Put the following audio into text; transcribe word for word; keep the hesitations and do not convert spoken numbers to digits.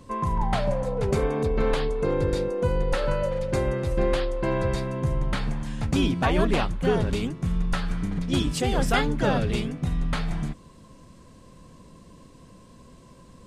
一百有两个零，一千有三个零。